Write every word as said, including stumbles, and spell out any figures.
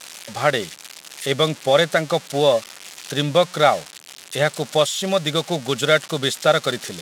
ଭାଡ଼େ ଏବଂ ପରେ ତାଙ୍କ ପୁଅ ତ୍ରିମ୍ବକ୍ ରାଓ ଏହାକୁ ପଶ୍ଚିମ ଦିଗକୁ ଗୁଜରାଟକୁ ବିସ୍ତାର କରିଥିଲେ ।